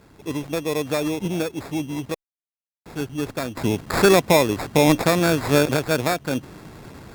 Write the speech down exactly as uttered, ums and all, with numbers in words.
różnego rodzaju inne usługi przez mieszkańców. Ksylopolys, połączone z rezerwatem